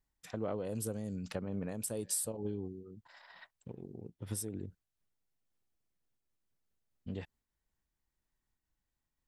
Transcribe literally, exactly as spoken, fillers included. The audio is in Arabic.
حلوة أوي أيام زمان، كمان من أيام سيد الصاوي و... والتفاصيل دي. دي